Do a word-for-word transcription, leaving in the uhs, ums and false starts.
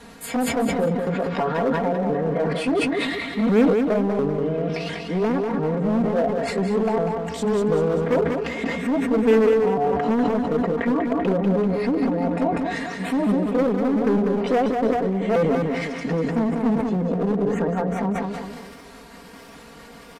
Central provide membership with la Suzuka vous pouvez prendre votre plan et une sous sur la tête, vous pouvez une pièce de trente centimes ou de cinquante centimes.